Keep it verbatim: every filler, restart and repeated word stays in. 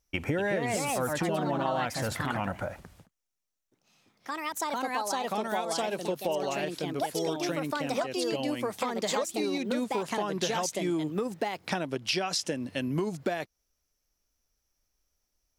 Here is our two-on-one all-access for Connor Pay. Connor, outside Connor, of football, outside, life, Connor, outside of football life and before training camp gets going, what do you do for fun to help you do for fun to help you move back, kind of adjust and and move back?